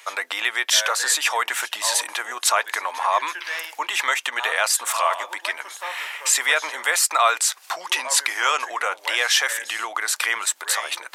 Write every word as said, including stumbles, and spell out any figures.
Andergelewitsch, dass Sie sich heute für dieses Interview Zeit genommen haben. Und ich möchte mit der ersten Frage beginnen. Sie werden im Westen als Putins Gehirn oder der Chefideologe des Kremls bezeichnet.